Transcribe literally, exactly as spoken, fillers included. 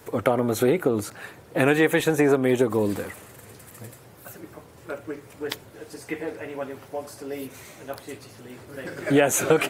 autonomous vehicles, energy efficiency is a major goal there. I think we, we, we're just give anyone who wants to leave an opportunity to leave. Yes, okay.